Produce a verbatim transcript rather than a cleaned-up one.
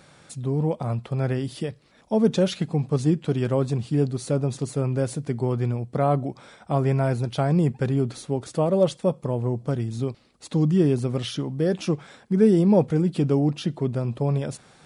duru Antona Reiche. Ovaj češki kompozitor je rođen hiljadu sedamsto sedamdesete. godine u Pragu, ali je najznačajniji period svog stvaralaštva proveo u Parizu. Studije je završio u Beču, gde je imao prilike da uči kod Antonija